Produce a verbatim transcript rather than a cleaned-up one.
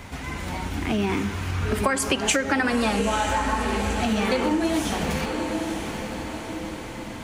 Ayan. Of course, picture ko naman yan. Ayan.